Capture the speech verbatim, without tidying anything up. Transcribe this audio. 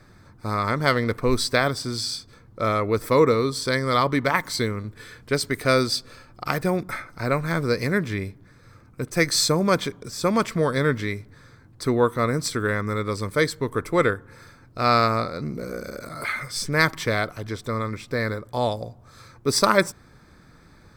Uh, I'm having to post statuses uh, with photos saying that I'll be back soon, just because I don't I don't have the energy. It takes so much so much more energy to work on Instagram than it does on Facebook or Twitter. Uh, and, uh, Snapchat, I just don't understand at all. Besides,